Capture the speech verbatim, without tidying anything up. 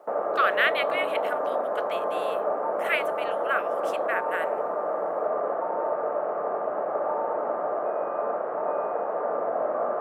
ก่อนหน้าเนี้ยก็ยังเห็นทำตัวปกติดีใครจะไปรู้ล่ะว่าเขาคิดแบบนั้น